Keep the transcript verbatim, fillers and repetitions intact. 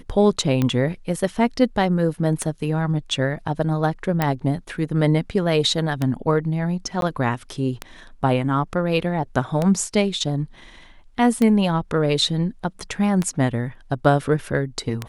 pole changer is affected by movements of the armature of an electromagnet through the manipulation of an ordinary telegraph key by an operator at the home station, as in the operation of the transmitter above referred to.